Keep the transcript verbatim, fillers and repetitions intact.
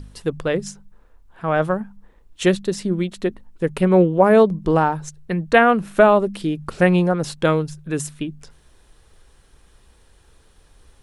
to the place. However, just as he reached it, there came a wild blast, and down fell the key, clanging on the stones at his feet.